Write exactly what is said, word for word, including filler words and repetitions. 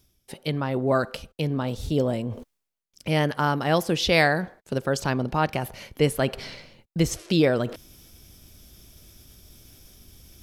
in my work, in my healing. And um, I also share for the first time on the podcast, this like, this fear, like